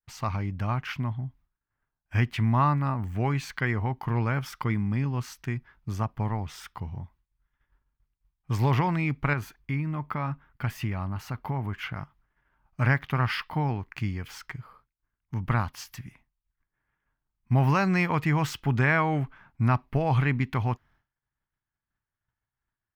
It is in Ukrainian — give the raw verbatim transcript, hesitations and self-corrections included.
Сагайдачного, гетьмана войска його королевської милости Запорозького, зложений през інока Касьяна Саковича, ректора школ київських, в братстві, мовлений от його спудеов на погребі того